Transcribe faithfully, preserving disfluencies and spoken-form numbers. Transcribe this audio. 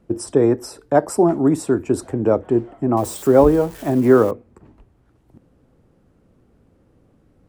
In the United States, excellent research is conducted in Australia and Europe.